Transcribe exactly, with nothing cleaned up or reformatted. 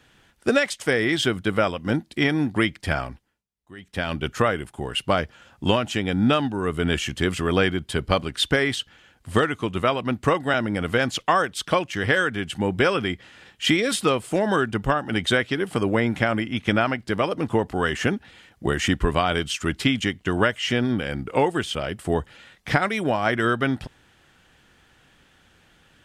The next phase of development in Greektown. Greektown, Detroit, of course, by launching a number of initiatives related to public space, vertical development, programming and events, arts, culture, heritage, mobility. She is the former department executive for the Wayne County Economic Development Corporation, where she provided strategic direction and oversight for countywide urban planning.